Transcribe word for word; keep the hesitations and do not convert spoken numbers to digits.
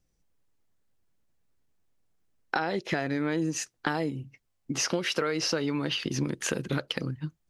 Ai, cara, mas. Ai. Desconstrói isso aí, o machismo, etcétera. Aquela.